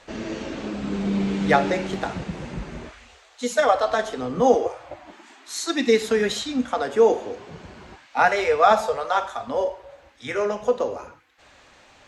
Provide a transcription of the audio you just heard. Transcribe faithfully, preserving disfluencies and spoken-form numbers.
やってきた。実際私たちの脳は、すべてそういう進化の情報、あるいはその中のいろいろなことは、